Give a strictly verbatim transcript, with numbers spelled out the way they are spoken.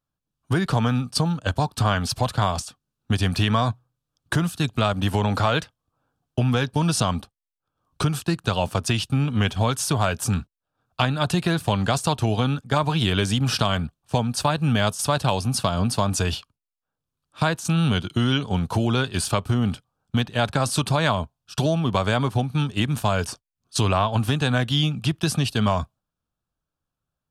Willkommen zum Epoch Times Podcast mit dem Thema Künftig bleiben die Wohnungen kalt? Umweltbundesamt. Künftig darauf verzichten, mit Holz zu heizen. Ein Artikel von Gastautorin Gabriele Siebenstein vom zweiten März zweitausendzweiundzwanzig. Heizen mit Öl und Kohle ist verpönt. Mit Erdgas zu teuer. Strom über Wärmepumpen ebenfalls. Solar- und Windenergie gibt es nicht immer.